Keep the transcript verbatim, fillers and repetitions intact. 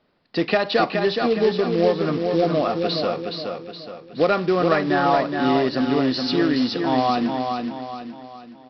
To catch up, to catch up, this will be a little bit more of an informal episode. episode. What I'm doing right now is I'm doing a series on